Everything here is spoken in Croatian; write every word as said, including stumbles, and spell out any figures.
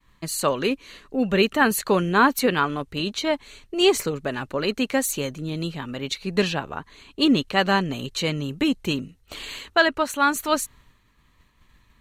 soli u britansko nacionalno piće nije službena politika Sjedinjenih Američkih Država i nikada neće ni biti. Veleposlanstvo